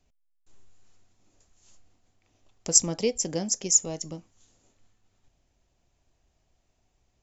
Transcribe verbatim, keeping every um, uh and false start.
посмотреть цыганские свадьбы